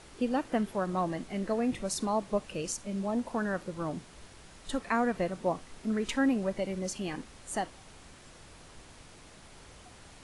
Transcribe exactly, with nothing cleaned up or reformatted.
He left them for a moment, and going to a small bookcase in one corner of the room, took out of it a book, and returning with it in his hand, said,